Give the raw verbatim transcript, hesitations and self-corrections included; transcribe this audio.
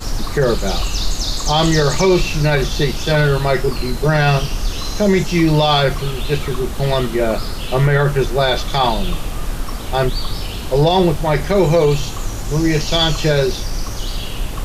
you care about. I'm your host, United States Senator Michael D. Brown, coming to you live from the District of Columbia, America's last colony. I'm along with my co-host, Maria Sanchez,